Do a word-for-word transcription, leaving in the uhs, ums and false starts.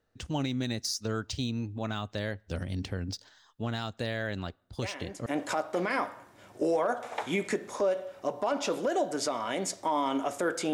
twenty minutes, their team went out there, their interns went out there and like pushed and, it. And cut them out. Or you could put a bunch of little designs on a thirteen